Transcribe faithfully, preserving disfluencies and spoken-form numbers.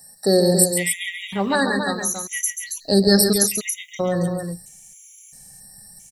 que es romana, ellos